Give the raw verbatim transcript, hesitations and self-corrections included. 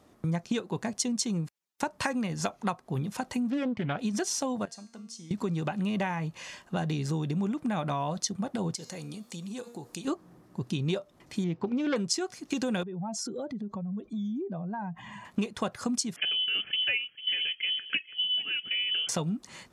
nhạc hiệu của các chương trình phát thanh này, giọng đọc của những phát thanh viên thì nó in rất sâu vào trong tâm trí của nhiều bạn nghe đài. Và để rồi đến một lúc nào đó chúng bắt đầu trở thành những tín hiệu của ký ức, của kỷ niệm. Thì cũng như lần trước khi tôi nói về hoa sữa thì tôi có nói một ý, đó là nghệ thuật không chỉ sống